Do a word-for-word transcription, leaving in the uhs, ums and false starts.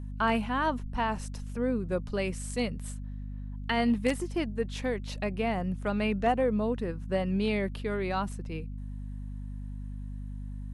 I have passed through the place since, and visited the church again from a better motive than mere curiosity.